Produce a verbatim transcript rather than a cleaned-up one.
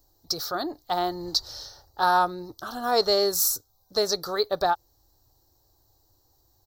different. And um, I don't know, there's there's a grit about